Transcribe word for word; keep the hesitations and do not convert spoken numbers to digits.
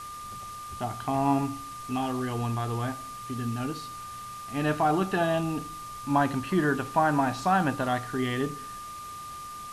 .com, not a real one by the way, if you didn't notice. And if I looked in my computer to find my assignment that I created,